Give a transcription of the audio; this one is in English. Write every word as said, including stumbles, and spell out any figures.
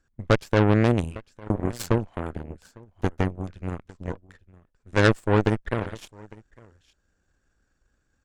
But there were many who were so hardened that they would not look. Therefore they perished.